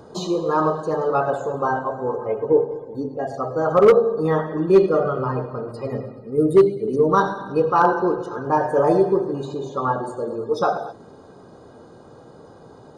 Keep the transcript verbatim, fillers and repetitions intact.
नामक च्यानलबाट सोमबार अपलोड भएको हो। गीतका शब्दहरू यहाँ उल्लेख गर्न लायक पनि छैनन्। म्युजिक भिडियोमा नेपालको झण्डा चलाइएको दृश्य समावेश गरिएको छ।